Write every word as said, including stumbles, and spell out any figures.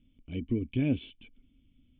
I protest.